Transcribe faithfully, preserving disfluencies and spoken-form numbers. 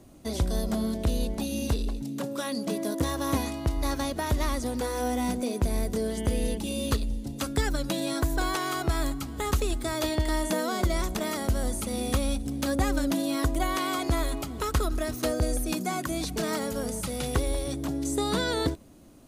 Como Kitty, Juan Pito Cava, dava e balazo na hora teta dos triqui. Tocava minha fama pra ficar em casa olhar pra você. Eu dava minha grana pra comprar felicidades pra você. Só